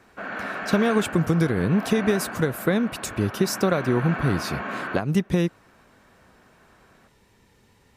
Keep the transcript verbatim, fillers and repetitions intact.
참여하고 싶은 분들은 케이비에스 쿨 에프엠, 비투비의 키스 더 라디오 홈페이지 람디페이